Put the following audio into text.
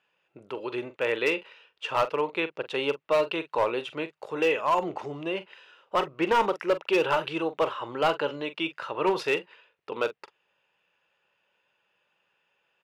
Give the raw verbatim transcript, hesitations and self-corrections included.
दो दिन पहले छात्रों के पचैयप्पा के कॉलेज में खुलेआम घूमने और बिना मतलब के राहगीरों पर हमला करने की खबरों से तो मैं